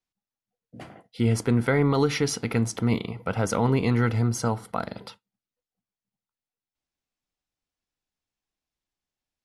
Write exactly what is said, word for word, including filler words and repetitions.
He has been very malicious against me, but has only injured himself by it.